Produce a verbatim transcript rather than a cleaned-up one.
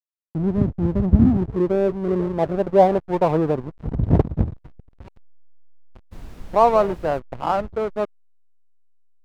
পুরোটা মানে মাঠের কাছে দেওয়া হয় না, পুরোটা হয়ে পারবো সব আলু চাষ, ধান তো সব